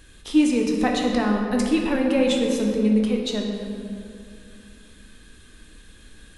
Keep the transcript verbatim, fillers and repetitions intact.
Kezia to fetch her down and keep her engaged with something in the kitchen.